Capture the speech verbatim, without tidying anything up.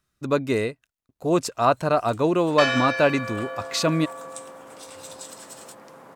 ಬಗ್ಗೆ ಕೋಚ್ ಆ ಥರ ಅಗೌರವವಾಗ್ ಮಾತಾಡಿದ್ದು ಅಕ್ಷಮ್ಯ.